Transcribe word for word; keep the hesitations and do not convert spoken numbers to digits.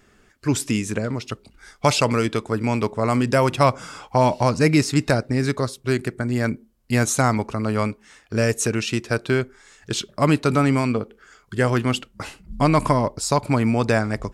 plusz tízre, most csak hasamra ütök, vagy mondok valamit, de hogyha ha az egész vitát nézzük, az tulajdonképpen ilyen, ilyen számokra nagyon leegyszerűsíthető, és amit a Dani mondott, ugye, hogy most annak a szakmai modellnek a